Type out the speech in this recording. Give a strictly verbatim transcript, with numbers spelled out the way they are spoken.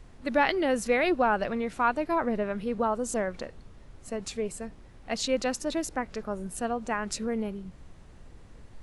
"The Breton knows very well that when your father got rid of him he well deserved it," said Theresa, as she adjusted her spectacles and settled down to her knitting.